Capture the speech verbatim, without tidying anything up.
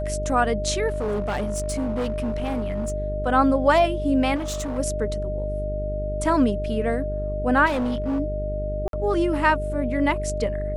Fox trotted cheerfully by his two big companions, but on the way he managed to whisper to the wolf, "Tell me, Peter, when I am eaten, what will you have for your next dinner?"